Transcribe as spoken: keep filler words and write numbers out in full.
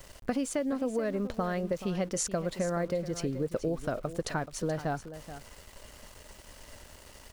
But he said not a word implying that he had discovered her identity with the author of the typed letter.